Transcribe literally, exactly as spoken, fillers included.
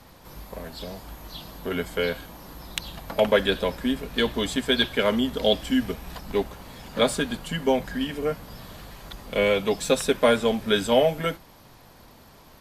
par exemple. On peut le faire en baguette en cuivre et on peut aussi faire des pyramides en tubes. Donc là c'est des tubes en cuivre, euh, donc ça c'est par exemple les angles.